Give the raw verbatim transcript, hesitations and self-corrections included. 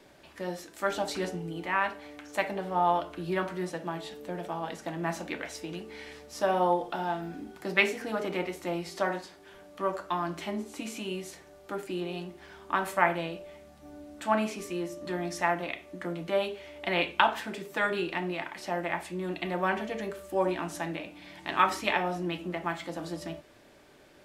Because first off, she doesn't need that. Second of all, you don't produce that much. Third of all, it's going to mess up your breastfeeding. So, um, because basically what they did is they started Brooke on ten C C's per feeding on Friday, twenty C C's during Saturday during the day, and they upped her to thirty on the Saturday afternoon, and they wanted her to drink forty on Sunday. And obviously I wasn't making that much because I was just making